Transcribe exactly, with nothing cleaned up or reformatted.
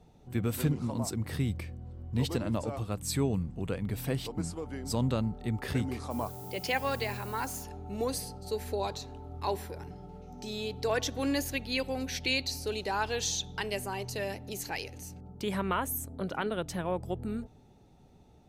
Wir befinden uns im Krieg. Nicht in einer Operation oder in Gefechten, sondern im Krieg. Der Terror der Hamas muss sofort aufhören. Die deutsche Bundesregierung steht solidarisch an der Seite Israels. Die Hamas und andere Terrorgruppen